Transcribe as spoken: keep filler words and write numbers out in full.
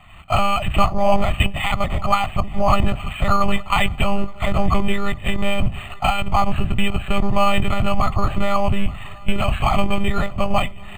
Uh, it's not wrong, I think, to have like a glass of wine necessarily. I don't, I don't go near it, amen. Uh, the Bible says to be of a sober mind, and I know my personality, you know, so I don't go near it, but like,